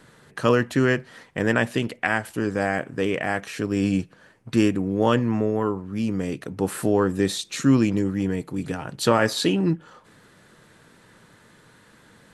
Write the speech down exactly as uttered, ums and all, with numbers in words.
color to it. And then I think after that, they actually did one more remake before this truly new remake we got. So I've seen